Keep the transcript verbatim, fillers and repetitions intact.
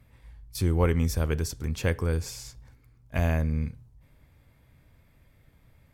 to what it means to have a discipline checklist. And